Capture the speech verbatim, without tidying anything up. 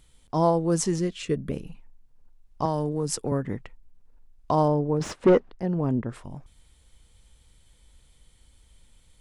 All was as it should be. All was ordered. All was fit and wonderful.